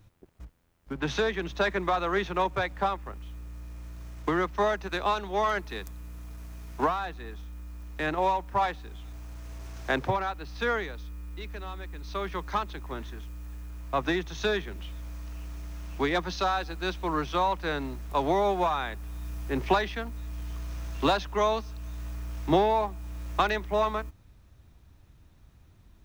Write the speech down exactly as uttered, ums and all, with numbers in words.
The decisions taken by the recent OPEC conference. We refer to the unwarranted rises in oil prices and point out the serious economic and social consequences of these decisions. We emphasize that this will result in a worldwide inflation, less growth, more unemployment,